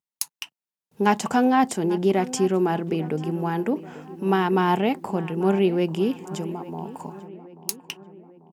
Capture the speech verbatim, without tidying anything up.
Ng'ato ka ng'ato nigi ratiro mar bedo gi mwandu ma mare kod moriwe gi jomamoko.